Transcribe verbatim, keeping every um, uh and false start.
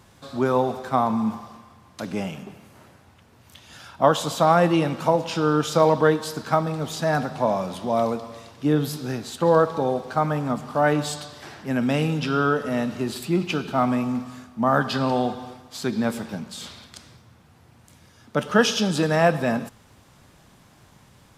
will come again. Our society and culture celebrates the coming of Santa Claus while it gives the historical coming of Christ in a manger and his future coming marginal significance. But Christians in Advent